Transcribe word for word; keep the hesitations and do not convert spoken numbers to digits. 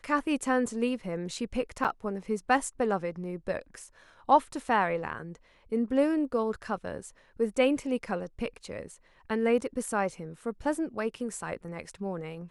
Kathy turned to leave him, she picked up one of his best-beloved new books, Off to Fairyland, in blue and gold covers, with daintily coloured pictures, and laid it beside him for a pleasant waking sight the next morning.